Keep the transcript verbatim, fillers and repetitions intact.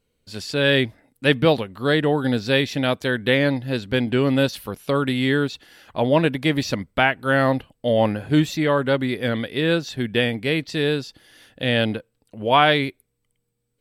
As I say, they've built a great organization out there. Dan has been doing this for thirty years. I wanted to give you some background on who C R W M is, who Dan Gates is, and why